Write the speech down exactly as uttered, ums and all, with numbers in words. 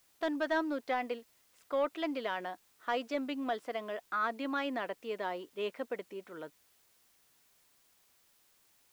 പത്തൊൻപതാം നൂറ്റാണ്ടിൽ സ്കോട്ട്ലൻഡിലാണ് ഹൈജമ്പിംഗ് മത്സരങ്ങൾ ആദ്യമായി നടത്തിയതായി രേഖപ്പെടുത്തിയിട്ടുള്ളത്.